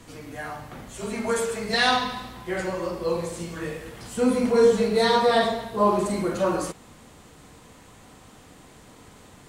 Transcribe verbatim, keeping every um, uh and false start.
Pushing down. As soon as he pushes him down, here's what Logan's secret is. As soon as he pushes him down, guys, Logan's secret turns his